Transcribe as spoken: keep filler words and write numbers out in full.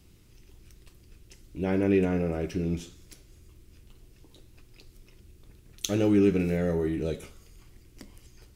nine ninety-nine on iTunes. I know we live in an era where you like